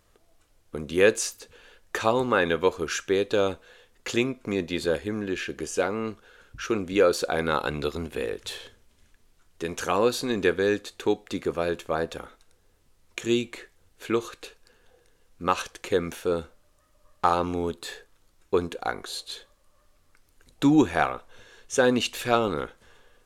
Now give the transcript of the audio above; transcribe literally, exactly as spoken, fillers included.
Und jetzt, kaum eine Woche später, klingt mir dieser himmlische Gesang schon wie aus einer anderen Welt. Denn draußen in der Welt tobt die Gewalt weiter. Krieg, Flucht, Machtkämpfe, Armut und Angst. Du, Herr, sei nicht ferne,